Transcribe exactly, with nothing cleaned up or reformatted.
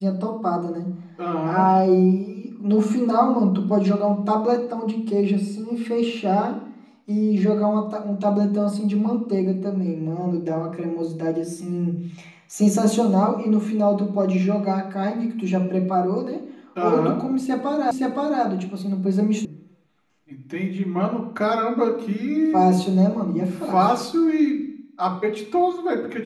tinha topado, né? Aham. Aí, no final, mano, tu pode jogar um tabletão de queijo assim, fechar e jogar uma ta- um tabletão assim de manteiga também, mano. Dá uma cremosidade assim sensacional. E no final tu pode jogar a carne que tu já preparou, né? Ou tu Aham. come separado, separado, tipo assim, não precisa misturar. Entendi, mano. Caramba, que Fácil, né, mano? E é fácil. fácil e apetitoso, velho. Porque,